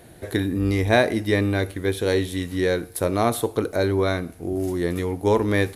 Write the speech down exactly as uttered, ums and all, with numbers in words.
النهائي ديالنا كيفاش غيجي ديال تناسق الالوان ويعني والغورميت